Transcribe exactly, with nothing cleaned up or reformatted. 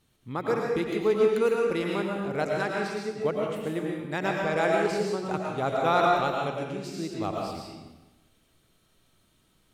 مگر بیٚکہِ ؤرۍ یہِ کٔر پریمن رتنا جی سٕنٛزِ گۄڈٕنِچ فِلم نانا پیراڈی یَس منٛز اکھ یادگار کارکردٕگی سۭتۍ واپسی۔